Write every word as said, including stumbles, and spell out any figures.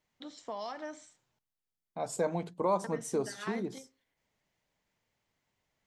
dos foras Ah, você é muito da próxima minha de seus cidade. tios?